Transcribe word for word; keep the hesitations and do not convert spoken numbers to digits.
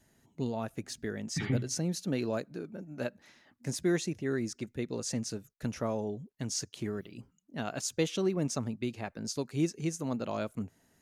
life experience, but it seems to me like th- that conspiracy theories give people a sense of control and security, uh, especially when something big happens. Look, here's here's the one that I often